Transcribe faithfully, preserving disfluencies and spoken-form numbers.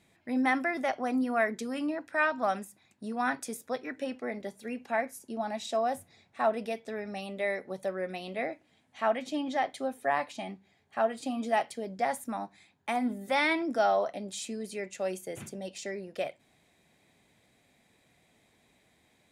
Remember that when you are doing your problems, you want to split your paper into three parts. You want to show us how to get the remainder with a remainder, how to change that to a fraction, how to change that to a decimal, and then go and choose your choices to make sure you get